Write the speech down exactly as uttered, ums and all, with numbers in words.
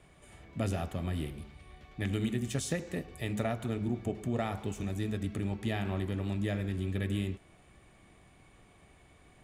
basato a Miami. Nel duemiladiciassette è entrato nel gruppo Puratos, un'azienda di primo piano a livello mondiale degli ingredienti